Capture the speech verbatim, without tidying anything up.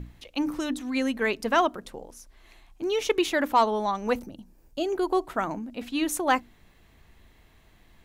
includes really great developer tools, and you should be sure to follow along with me. In Google Chrome, if you select